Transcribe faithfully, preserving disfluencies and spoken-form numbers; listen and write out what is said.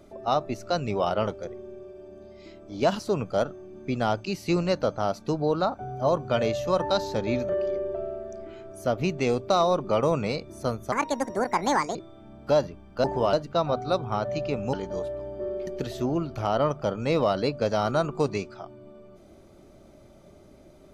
आप इसका निवारण करें। यह सुनकर पिनाकी शिव ने तथास्तु बोला और गणेश्वर का शरीर रखिए। सभी देवता और गणों ने संसार के दुख दूर करने वाले गज गज का मतलब हाथी के मुंह दोस्तों त्रिशूल धारण करने वाले गजानन को देखा।